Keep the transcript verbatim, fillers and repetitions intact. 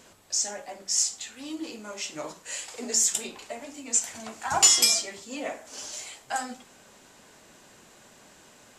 sorry, I'm extremely emotional in this week. Everything is coming out since you're here. Um,